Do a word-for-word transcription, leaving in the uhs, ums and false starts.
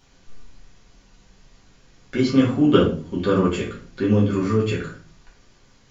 песня худо хуторочек, ты мой дружочек.